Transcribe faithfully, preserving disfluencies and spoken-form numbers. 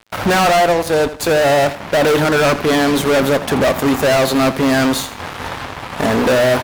Now it idles at uh, about eight hundred R P Ms, revs up to about three thousand R P Ms, and uh,